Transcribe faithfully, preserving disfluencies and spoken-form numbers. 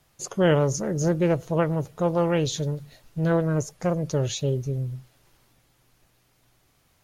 Squirrels exhibit a form of coloration known as countershading.